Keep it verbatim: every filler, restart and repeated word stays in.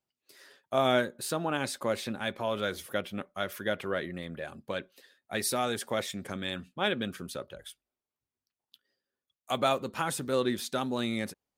Uh, someone asked a question. I apologize. I forgot to, I forgot to write your name down, but I saw this question come in. Might've been from Subtext about the possibility of stumbling against